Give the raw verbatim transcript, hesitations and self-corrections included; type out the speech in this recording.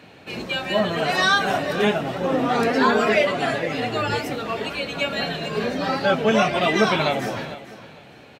போயிடலாம், உள்ள போயிடலாம்.